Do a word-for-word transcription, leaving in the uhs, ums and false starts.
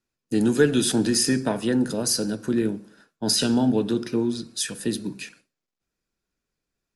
Des nouvelles de son décès parviennent grâce à Napoléon, ancien membre d'Outlaws sur Facebook.